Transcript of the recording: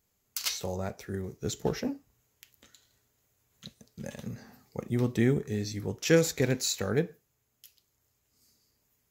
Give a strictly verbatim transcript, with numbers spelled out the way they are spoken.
install that through this portion. And then what you will do is you will just get it started.